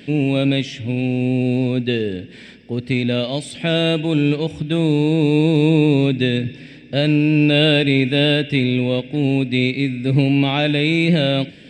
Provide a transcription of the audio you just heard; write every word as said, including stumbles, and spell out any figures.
ومشهود قتل أصحاب الأخدود النار ذات الوقود إذ هم عليها